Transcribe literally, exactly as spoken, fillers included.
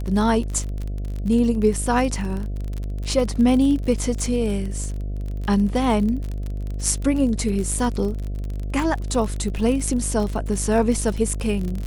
The knight, kneeling beside her, shed many bitter tears, and then, springing to his saddle, galloped off to place himself at the service of his king.